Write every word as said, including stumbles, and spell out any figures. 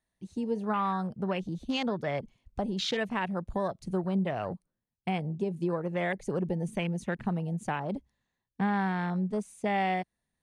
he was wrong the way he handled it, but he should have had her pull up to the window and give the order there because it would have been the same as her coming inside. Um, this said,